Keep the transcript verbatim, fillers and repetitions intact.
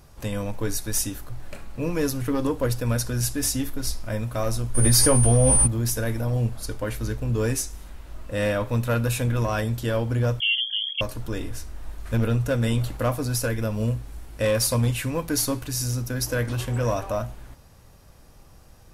tenha uma coisa específica. Um mesmo jogador pode ter mais coisas específicas, aí no caso, por isso que é o bom do easter egg da um, você pode fazer com dois, é, ao contrário da Shangri-La, em que é obrigatório quatro players. Lembrando também que para fazer o easter egg da Moon, é, somente uma pessoa precisa ter o easter egg da Shangri-La, tá?